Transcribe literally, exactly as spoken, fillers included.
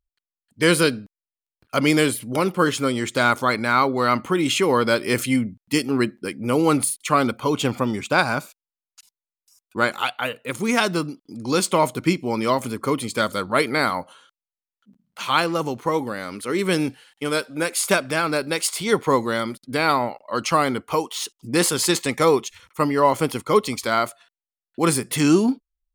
there's a, I mean, there's one person on your staff right now where I'm pretty sure that if you didn't, re- like, no one's trying to poach him from your staff, right? I, I, if we had to list off the people on the offensive coaching staff that right now, high level programs, or even, you know, that next step down, that next tier programs down are trying to poach this assistant coach from your offensive coaching staff. What is it? Two,